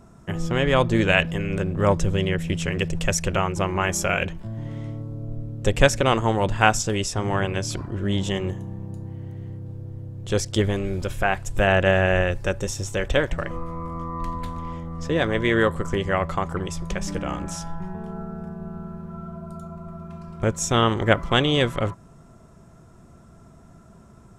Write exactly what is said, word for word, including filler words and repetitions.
So maybe I'll do that in the relatively near future and get the Keskadons on my side. The Keskadon homeworld has to be somewhere in this region, just given the fact that uh, that this is their territory. So yeah, maybe real quickly here I'll conquer me some Keskadons. Let's um, we got plenty of, of